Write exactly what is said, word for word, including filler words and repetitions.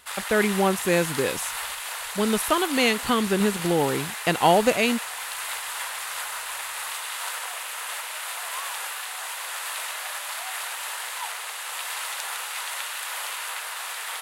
thirty-one says this: when the Son of Man comes in his glory and all the angels